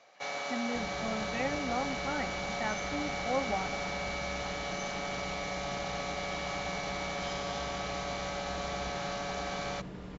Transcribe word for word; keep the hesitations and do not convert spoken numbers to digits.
can live for a very long time without food or water.